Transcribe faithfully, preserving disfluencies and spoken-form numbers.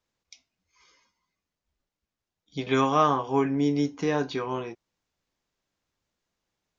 Il aura un rôle militaire durant l'été.